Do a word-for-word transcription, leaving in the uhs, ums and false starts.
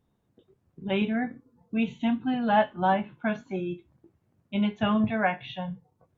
Later, we simply let life proceed in its own direction,